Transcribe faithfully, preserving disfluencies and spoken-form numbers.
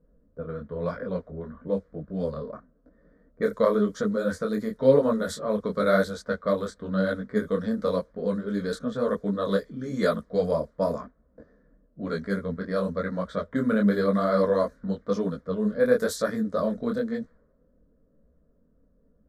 tällöin tuolla elokuun loppupuolella. Kirkkohallituksen mielestä liki kolmannes alkuperäisestä kallistuneen kirkon hintalappu on Ylivieskan seurakunnalle liian kova pala. Uuden kirkon piti alun perin maksaa kymmenen miljoonaa euroa, mutta suunnittelun edetessä hinta on kuitenkin